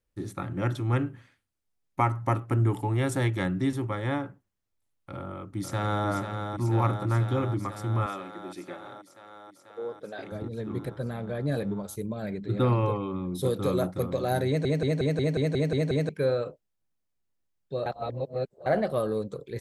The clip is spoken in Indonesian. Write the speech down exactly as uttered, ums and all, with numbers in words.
standar, cuman part-part pendukungnya saya ganti supaya eh, bisa eh, bisa keluar tenaga lebih bisa maksimal bisa gitu sih Kak. bisa Oh, Kayak tenaganya gitu. lebih ke tenaganya lebih maksimal gitu ya untuk Betul, so betul, untuk la- betul. untuk larinya ternyata ternyata ternyata ternyata ternyata ternyata ternyata ke pe- apa, caranya kalau lu untuk